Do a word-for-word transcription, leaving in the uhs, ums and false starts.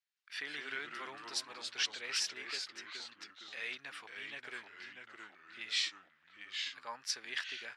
Viele Gründe, warum dass wir unter Stress liegen, und einer von meinen Gründen ist ein ganz wichtiger.